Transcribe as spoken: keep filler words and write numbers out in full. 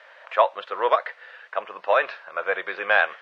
Chop, Mister Roebuck. Come to the point. I'm a very busy man.